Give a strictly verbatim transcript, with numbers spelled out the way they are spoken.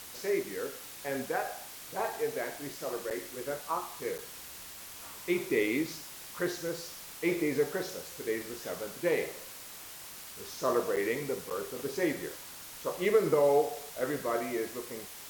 Savior, and that, that event we celebrate with an octave. Eight days, Christmas, eight days of Christmas. Today's the seventh day. We're celebrating the birth of the Savior. So even though everybody is looking